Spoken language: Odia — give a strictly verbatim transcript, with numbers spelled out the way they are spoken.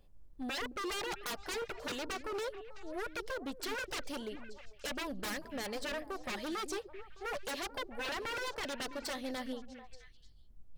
ମୋ ପିଲାର ଆକାଉଣ୍ଟ ଖୋଲିବାକୁ ନେଇ ମୁଁ ଟିକେ ବିଚଳିତ ଥିଲି ଏବଂ ବ୍ୟାଙ୍କ ମ୍ୟାନେଜରଙ୍କୁ କହିଲି ଯେ ମୁଁ ଏହାକୁ ଗୋଳମାଳିଆ କରିବାକୁ ଚାହେଁ ନାହିଁ।